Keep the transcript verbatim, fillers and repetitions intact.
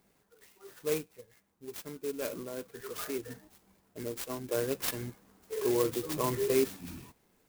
Later, we simply let light to proceed in its own direction toward its own fate.